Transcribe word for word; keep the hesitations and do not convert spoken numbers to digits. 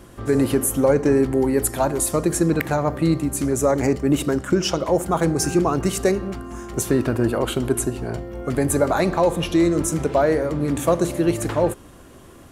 Wenn ich jetzt Leute, wo jetzt gerade erst fertig sind mit der Therapie, die zu mir sagen, hey, wenn ich meinen Kühlschrank aufmache, muss ich immer an dich denken. Das finde ich natürlich auch schon witzig. Ja. Und wenn sie beim Einkaufen stehen und sind dabei, irgendwie ein Fertiggericht zu kaufen,